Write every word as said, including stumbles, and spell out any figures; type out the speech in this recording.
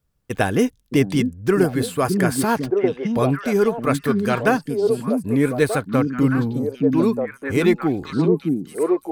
नेताले त्यति दृढ विश्वासका साथ पङ्क्तिहरू प्रस्तुत गर्दा निर्देशक त टुलु टुलु हेरेको।